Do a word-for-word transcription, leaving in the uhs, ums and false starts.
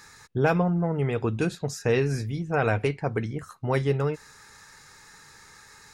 L'amendement numéro deux cent seize vise à la rétablir moyennant une